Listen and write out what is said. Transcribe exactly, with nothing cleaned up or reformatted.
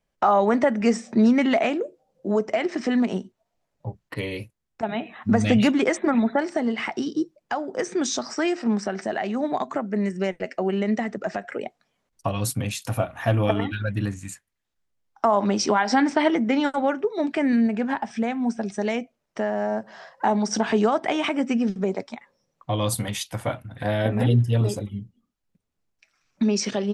اه، وانت تجس مين اللي قاله واتقال في فيلم ايه. اوكي. تمام، بس تجيب ماشي. لي اسم المسلسل الحقيقي او اسم الشخصية في المسلسل، ايهما اقرب بالنسبة لك او اللي انت هتبقى فاكره يعني. خلاص ماشي اتفقنا، حلوة تمام. اللعبة دي لذيذة. اه ماشي، وعلشان نسهل الدنيا برضو ممكن نجيبها افلام، مسلسلات، آه، آه، مسرحيات، اي حاجة تيجي في بالك يعني. خلاص ماشي اتفقنا، آه، ابدأ تمام انت يلا ماشي. اسأليني. ماشي خليني